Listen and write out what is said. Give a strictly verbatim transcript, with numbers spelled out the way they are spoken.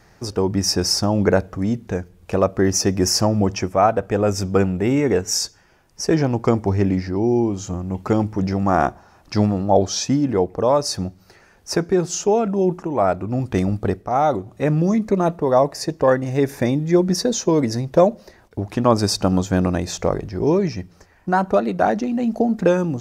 da obsessão gratuita, aquela perseguição motivada pelas bandeiras, seja no campo religioso, no campo de, uma, de um auxílio ao próximo, se a pessoa do outro lado não tem um preparo, é muito natural que se torne refém de obsessores. Então, o que nós estamos vendo na história de hoje, na atualidade ainda encontramos